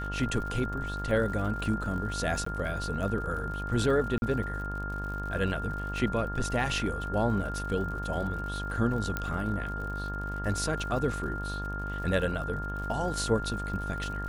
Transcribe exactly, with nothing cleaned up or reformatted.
She took capers, tarragon, cucumber, sassafras, and other herbs preserved in vinegar. At another, she bought pistachios, walnuts, filberts, almonds, kernels of pineapples, and such other fruits, and at another, all sorts of confectionery.